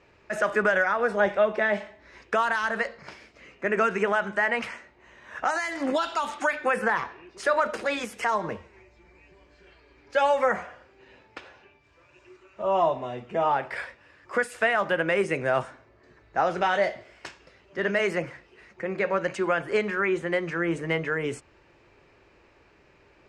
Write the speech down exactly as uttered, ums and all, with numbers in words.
myself feel better. I was like, okay, got out of it. Gonna go to the eleventh inning. And then what the frick was that? Someone please tell me. It's over. Oh my God. Chris Fail did amazing though. That was about it. Did amazing. Couldn't get more than two runs. Injuries and injuries and injuries.